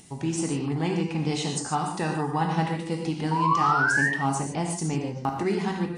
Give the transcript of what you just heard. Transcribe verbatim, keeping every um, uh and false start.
Obesity-related conditions cost over one hundred fifty billion dollars and cause an estimated three hundred